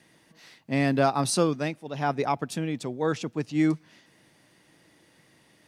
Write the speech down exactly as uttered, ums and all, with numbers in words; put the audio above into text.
And uh, I'm so thankful to have the opportunity to worship with you.